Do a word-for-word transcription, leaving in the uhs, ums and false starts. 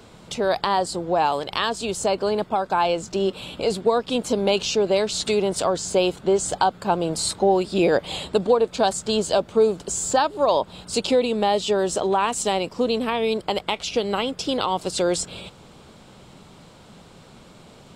as well. And as you said, Galena Park I S D is working to make sure their students are safe this upcoming school year. The Board of Trustees approved several security measures last night, including hiring an extra nineteen officers